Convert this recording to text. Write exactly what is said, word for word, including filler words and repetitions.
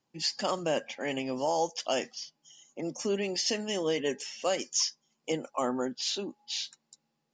Use combat training of all types, including simulated fights in armored suits.